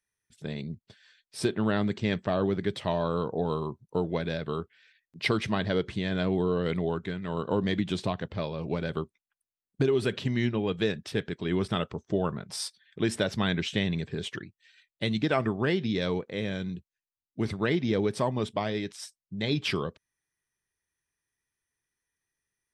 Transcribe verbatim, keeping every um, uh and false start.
thing, sitting around the campfire with a guitar or or whatever. Church might have a piano or an organ or or maybe just a cappella, whatever. But it was a communal event typically. It was not a performance. At least that's my understanding of history. And you get onto radio, and with radio, it's almost by its nature